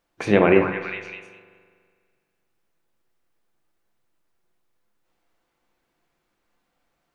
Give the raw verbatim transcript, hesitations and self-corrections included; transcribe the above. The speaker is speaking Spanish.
Se llamaría.